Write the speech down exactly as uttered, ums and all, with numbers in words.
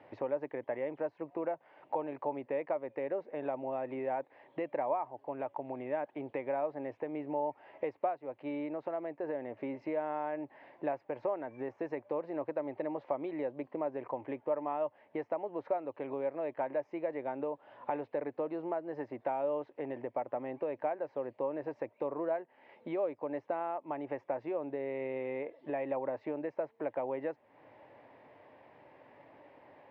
Hizo la Secretaría de Infraestructura con el Comité de Cafeteros en la modalidad de trabajo con la comunidad, integrados en este mismo espacio. Aquí no solamente se benefician las personas de este sector, sino que también tenemos familias víctimas del conflicto armado y estamos buscando que el gobierno de Caldas siga llegando a los territorios más necesitados en el departamento de Caldas, sobre todo en ese sector rural. Y hoy con esta manifestación de la elaboración de estas placahuellas